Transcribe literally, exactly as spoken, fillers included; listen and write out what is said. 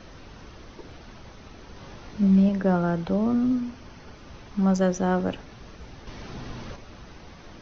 мегалодон мозазавр.